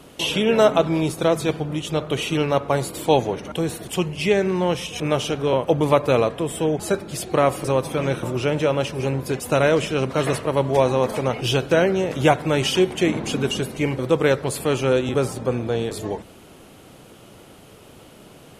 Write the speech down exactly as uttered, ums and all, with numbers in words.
Silna administracja publiczna to silna państwowość. To jest codzienność naszego obywatela. To są setki spraw załatwianych w urzędzie, a nasi urzędnicy starają się, żeby każda sprawa była załatwiona rzetelnie, jak najszybciej i przede wszystkim w dobrej atmosferze i bez zbędnej zwłoki.